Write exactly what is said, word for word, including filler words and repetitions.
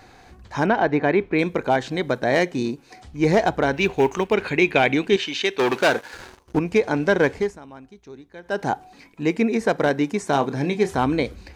थाना अधिकारी प्रेम प्रकाश ने बताया कि यह अपराधी होटलों पर खड़ी गाड़ियों के शीशे तोड़कर उनके अंदर रखे सामान की चोरी करता था, लेकिन इस अपराधी की सावधानी के सामने